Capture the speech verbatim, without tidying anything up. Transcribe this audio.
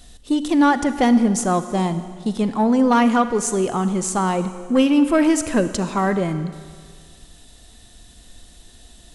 He cannot defend himself then, he can only lie helplessly on his side, waiting for his coat to harden.